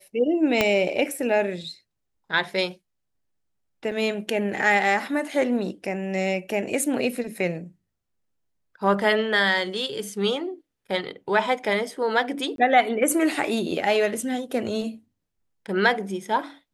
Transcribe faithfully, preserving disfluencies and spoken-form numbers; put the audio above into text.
فيلم آه، اكس لارج. عارفاه. تمام، كان آه، احمد حلمي، كان آه، كان اسمه ايه في الفيلم؟ هو كان آه، ليه اسمين. كان واحد كان اسمه مجدي. لا لا، الاسم الحقيقي، ايوه الاسم الحقيقي كان ايه؟ كان مجدي صح.